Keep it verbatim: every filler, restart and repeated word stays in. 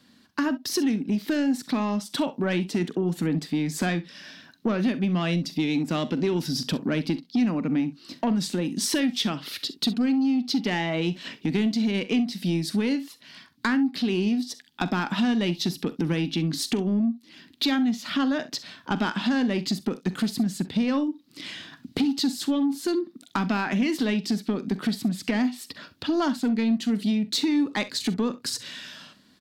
absolutely first class, top rated author interviews. So, well, I don't mean my interviewings are, but the authors are top rated. You know what I mean. Honestly, so chuffed to bring you today. You're going to hear interviews with Anne Cleeves about her latest book, The Raging Storm, Janice Hallett about her latest book, The Christmas Appeal, Peter Swanson about his latest book, The Christmas Guest, plus I'm going to review two extra books.